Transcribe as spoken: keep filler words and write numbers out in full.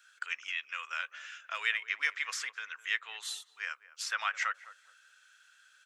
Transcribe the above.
Good, he didn't know that. Uh, we had we have people sleeping in their vehicles. We have semi truck